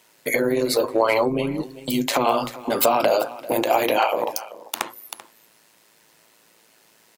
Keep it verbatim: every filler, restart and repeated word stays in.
areas of Wyoming, Utah, Nevada, and Idaho.